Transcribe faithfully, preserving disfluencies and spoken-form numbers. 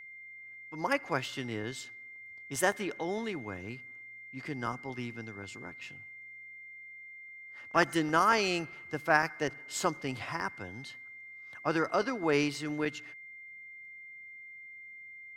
But my question is, is that the only way you cannot believe in the resurrection? By denying the fact that something happened, are there other ways in which